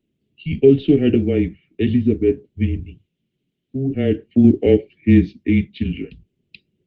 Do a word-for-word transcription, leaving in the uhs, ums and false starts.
He also had a wife, Elizabeth Vane, who had four of his eight children.